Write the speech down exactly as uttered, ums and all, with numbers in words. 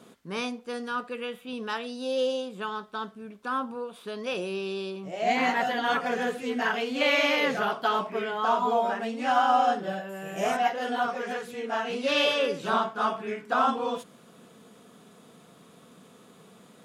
Maintenant que je suis mariée, j'entends plus le tambour sonner. Et maintenant que je suis mariée, j'entends plus le tambour, ma mignonne. Et maintenant que je suis mariée, j'entends plus le tambour.